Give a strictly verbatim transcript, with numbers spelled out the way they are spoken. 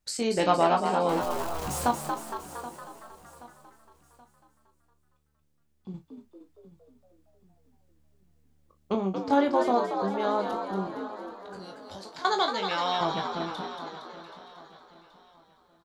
혹시 내가 말한 거 있어? 응, 응, 느타리버섯 넣으면 조금 그 버섯 하나만 넣으면 약간 좀